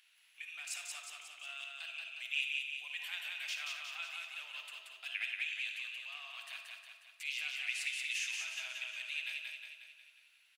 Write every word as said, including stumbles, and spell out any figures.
مما سر قلوب المؤمنين. ومن هذا النشاط هذه الدورة العلمية المباركة في جامع سيد الشهداء بالمدينة